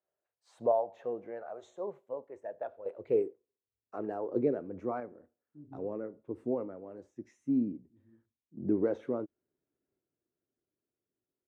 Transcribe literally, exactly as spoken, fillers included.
small children. I was so focused at that point. Okay, I'm now, again, I'm a driver. Mm-hmm. I want to perform. I want to succeed. Mm-hmm. The restaurant